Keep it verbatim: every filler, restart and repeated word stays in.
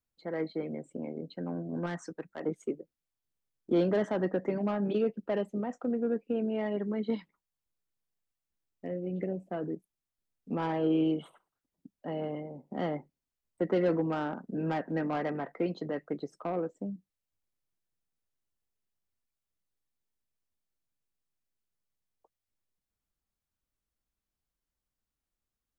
A gente era gêmea, assim, a gente não, não é super parecida. E é engraçado que eu tenho uma amiga que parece mais comigo do que minha irmã gêmea. É engraçado isso. Mas, é, é. Você teve alguma ma- memória marcante da época de escola, assim?